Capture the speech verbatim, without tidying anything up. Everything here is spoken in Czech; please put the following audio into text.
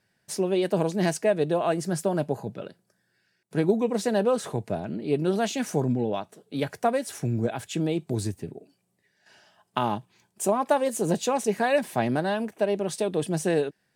Slovy, je to hrozně hezké video, ale nic jsme z toho nepochopili. Protože Google prostě nebyl schopen jednoznačně formulovat, jak ta věc funguje a v čem je její pozitivum. A celá ta věc začala s Richardem Feynmanem, který prostě, to už jsme si